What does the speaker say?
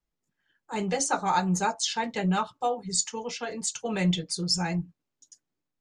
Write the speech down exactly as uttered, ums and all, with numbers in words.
Ein besserer Ansatz scheint der Nachbau historischer Instrumente zu sein.